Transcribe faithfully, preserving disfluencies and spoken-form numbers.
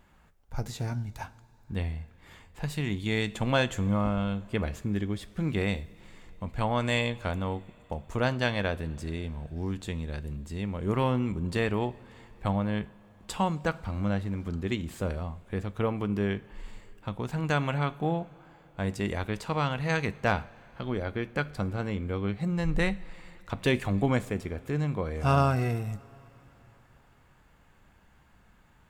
받으셔야 합니다. 네, 사실 이게 정말 중요하게 말씀드리고 싶은 게 병원에 간혹 뭐 불안장애라든지 뭐 우울증이라든지 뭐 이런 문제로 병원을 처음 딱 방문하시는 분들이 있어요. 그래서 그런 분들하고 상담을 하고 아 이제 약을 처방을 해야겠다 하고 약을 딱 전산에 입력을 했는데 갑자기 경고 메시지가 뜨는 거예요. 아 예.